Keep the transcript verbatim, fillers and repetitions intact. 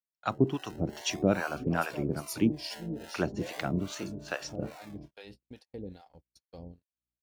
Ha potuto partecipare alla finale del Grand Prix, classificandosi sesta.